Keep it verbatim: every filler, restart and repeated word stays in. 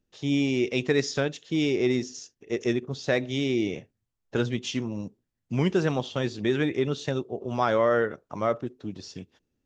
que é interessante que eles, ele consegue transmitir muitas emoções, mesmo ele não sendo o maior, a maior amplitude, assim.